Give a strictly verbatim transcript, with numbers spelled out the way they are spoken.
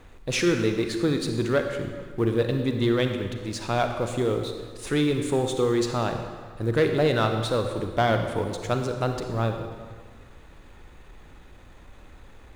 Assuredly, the exquisites of the Directory would have envied the arrangement of these high-art coiffures, three and four stories high, and the great Leonard himself would have bowed before his transatlantic rival.